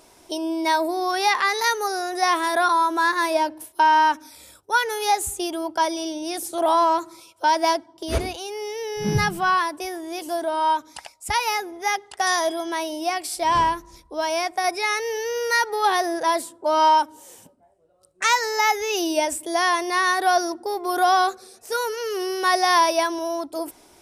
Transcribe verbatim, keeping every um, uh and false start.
إنه يعلم الجهر وما يخفى ونيسرك لليسرى فذكر إن نفعت الذكرى سيذكر من يخشى ويتجنبها الأشقى الذي يصلى نار الكبرى ثم لا يموت